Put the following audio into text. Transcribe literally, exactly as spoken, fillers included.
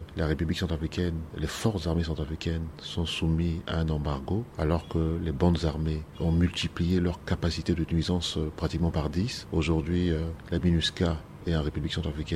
La République centrafricaine, les forces armées centrafricaines sont soumises à un embargo, alors que les bandes armées ont multiplié leur capacité de nuisance pratiquement par dix. Aujourd'hui, la MINUSCA est en République centrafricaine